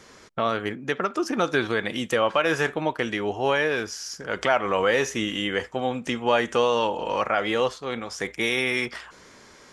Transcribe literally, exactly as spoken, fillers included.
No, de, de pronto sí no te suene y te va a parecer como que el dibujo es, eh, claro, lo ves y, y ves como un tipo ahí todo rabioso y no sé qué.